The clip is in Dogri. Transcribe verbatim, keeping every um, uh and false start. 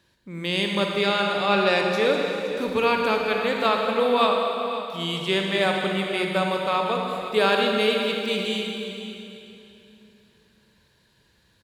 में मतेहान हालै च घबराटा कन्नै दाखल होआ की जे में अपनी मेदा मताबक त्यारी नेईं कीती ही।